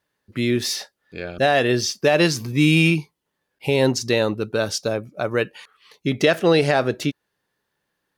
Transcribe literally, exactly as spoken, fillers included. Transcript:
abuse. Yeah. That is that is the hands down the best I've I've read. You definitely have a teacher